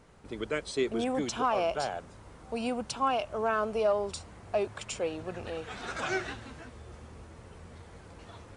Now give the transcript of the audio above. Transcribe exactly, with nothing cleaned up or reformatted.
Would that see it was you would good, tie it. Bad? Well, you would tie it around the old oak tree, wouldn't you?